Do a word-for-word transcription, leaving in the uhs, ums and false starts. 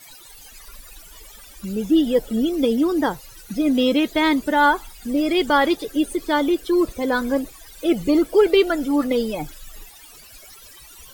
मिगी यकीन नेईं होंदा जे मेरे भैन भ्रा मेरे बारे च इस चाल्ली झूठ फैलाङन। एह् बिल्कुल बी मंजूर नेईं ऐ।